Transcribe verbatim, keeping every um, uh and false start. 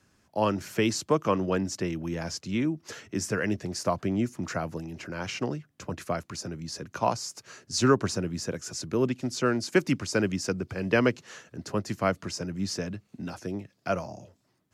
On Facebook on Wednesday, we asked you, is there anything stopping you from traveling internationally? twenty-five percent of you said costs, zero percent of you said accessibility concerns, fifty percent of you said the pandemic, and twenty-five percent of you said nothing at all.